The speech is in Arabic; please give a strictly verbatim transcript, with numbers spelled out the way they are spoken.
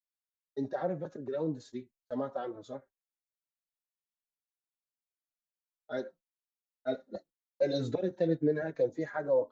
انت عارف باتل جراوند ثلاثة؟ سمعت عنها صح؟ ال- ال- الاصدار الثالث منها كان في حاجه